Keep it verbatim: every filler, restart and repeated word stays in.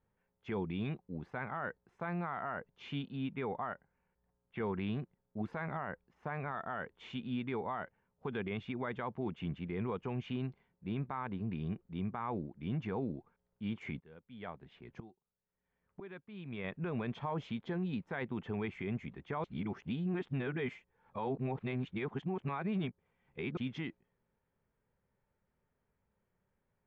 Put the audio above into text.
九零五三二三二二七一六二 九零五三二三二二七一六二，或者联系外交部紧急联络中心零八零零零八五零九五，以取得必要的协助。为了避免论文抄袭争议再度成为选举的焦点，机制。